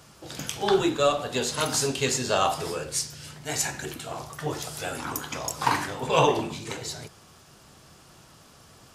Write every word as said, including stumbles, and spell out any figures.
All we got are just hugs and kisses afterwards. That's a good dog. Oh, it's a very good dog. Oh, yes.